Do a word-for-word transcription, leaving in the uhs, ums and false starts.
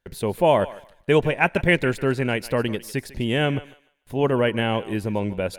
so far. They will play at the Panthers Thursday night starting at six p.m. Florida right now is among the best